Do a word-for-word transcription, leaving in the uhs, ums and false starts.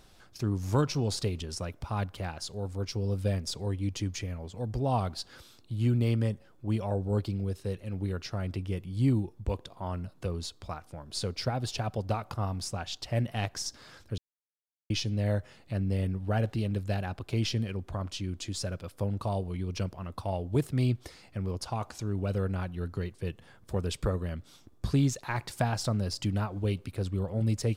through virtual stages like podcasts or virtual events or YouTube channels or blogs. You name it, we are working with it, and we are trying to get you booked on those platforms. So travis chappell dot com slash ten X. There's there, and then right at the end of that application, it'll prompt you to set up a phone call where you'll jump on a call with me, and we'll talk through whether or not you're a great fit for this program. Please act fast on this. Do not wait, because we are only taking